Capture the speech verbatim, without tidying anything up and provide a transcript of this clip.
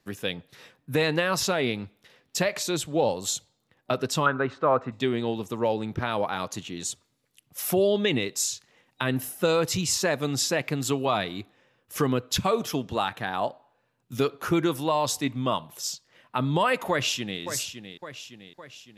everything. They're now saying Texas was, at the time they started doing all of the rolling power outages, four minutes and thirty-seven seconds away from a total blackout that could have lasted months. And my question is, question is, question is, question is